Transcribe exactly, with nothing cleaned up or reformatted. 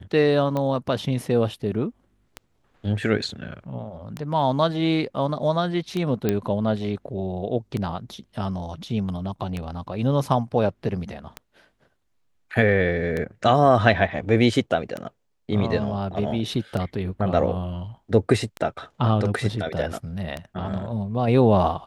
で、あの、やっぱり申請はしてる。面白いですね。うん。で、まあ、同じ、あの同じチームというか、同じ、こう、大きなチ、あの、チームの中には、なんか、犬の散歩をやってるみたいな。へえ。ああ、はいはいはい。ベビーシッターみたいな意味での、あーまあ、ベビーあの、シッターというなんだろか、う。ドッグシッターか。ああ、ドッグシッドッグシッターみたいな。ターですね。うん。あの、うんまあ、要は、